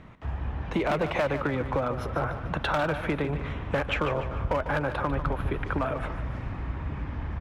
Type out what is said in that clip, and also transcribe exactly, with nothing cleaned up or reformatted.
The other category of gloves are the tighter fitting, natural or anatomical fit glove.